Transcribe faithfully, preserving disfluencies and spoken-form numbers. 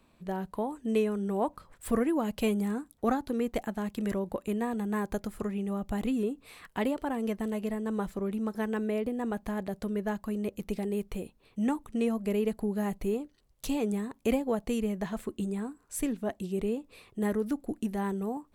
Thako nĩyo Nok, bũrũri wa Kenya ũratũmĩte athaki mĩrongo ĩnana na atatũ bũrũri-inĩ wa Paris arĩa marang'ethanagĩra na mabũrũri magana merĩ na matandatũ mĩthako-inĩ ĩtiganĩte. Nok nĩyongereire kuuga atĩ Kenya ĩregwatĩire thahabu inya, silver igĩrĩ na rũthuku ithano